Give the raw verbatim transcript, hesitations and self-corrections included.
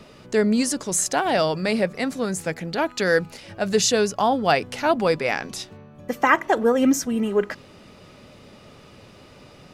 Their musical style may have influenced the conductor of the show's all-white cowboy band. The fact that William Sweeney would